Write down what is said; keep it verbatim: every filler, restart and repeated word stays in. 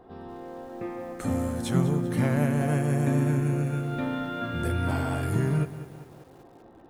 부족해 내 마음